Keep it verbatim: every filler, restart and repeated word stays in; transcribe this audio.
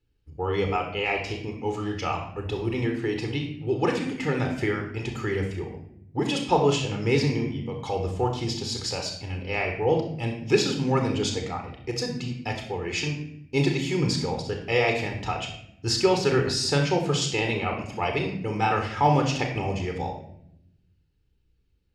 Worry about A I taking over your job or diluting your creativity? Well, what if you could turn that fear into creative fuel? We've just published an amazing new ebook called The Four Keys to Success in an A I World, and this is more than just a guide. It's a deep exploration into the human skills that A I can't touch, the skills that are essential for standing out and thriving no matter how much technology evolves.